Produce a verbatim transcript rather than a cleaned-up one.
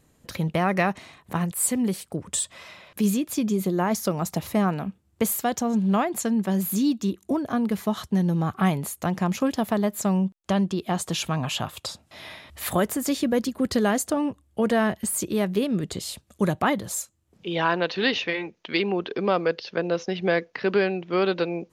Katrin Berger waren ziemlich gut. Wie sieht sie diese Leistung aus der Ferne? Bis zweitausendneunzehn war sie die unangefochtene Nummer eins. Dann kam Schulterverletzung, dann die erste Schwangerschaft. Freut sie sich über die gute Leistung oder ist sie eher wehmütig? Oder beides? Ja, natürlich schwingt Wehmut immer mit. Wenn das nicht mehr kribbeln würde, dann